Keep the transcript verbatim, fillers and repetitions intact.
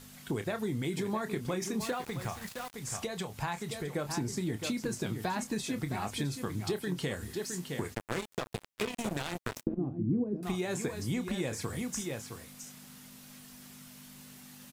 with every major marketplace and shopping cart. Schedule package pickups and see your cheapest and fastest shipping options from different carriers. With rates up to eighty-nine percent off U S P S and U P S rates.